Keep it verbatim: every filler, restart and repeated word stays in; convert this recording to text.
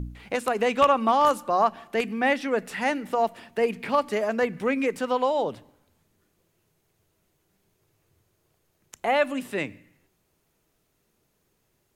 It's like they got a Mars bar, they'd measure a tenth off, they'd cut it, and they'd bring it to the Lord. Everything.